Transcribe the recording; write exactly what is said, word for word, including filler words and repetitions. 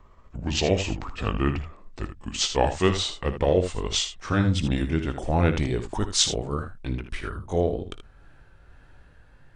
It was also pretended that Gustavus Adolphus transmuted a quantity of quicksilver into pure gold.